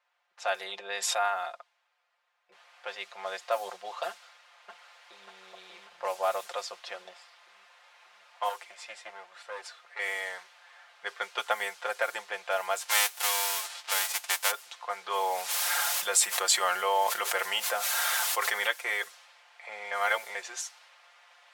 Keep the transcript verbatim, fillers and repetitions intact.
salir de esa, pues sí, como de esta burbuja y probar otras opciones. Ok, sí, sí, me gusta eso. Eh, de pronto también tratar de implementar más metros, la bicicleta cuando la situación lo, lo permita, porque mira que eh, a veces